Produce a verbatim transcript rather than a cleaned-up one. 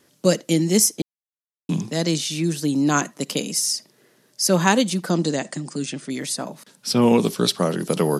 But in this, mm. that is usually not the case. So how did you come to that conclusion for yourself? So the first project that I worked